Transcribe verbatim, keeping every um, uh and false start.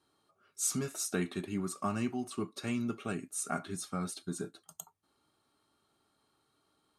Smith stated he was unable to obtain the plates at his first visit.